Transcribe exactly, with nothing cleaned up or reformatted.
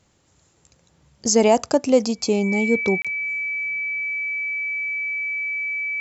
зарядка для детей на ютуб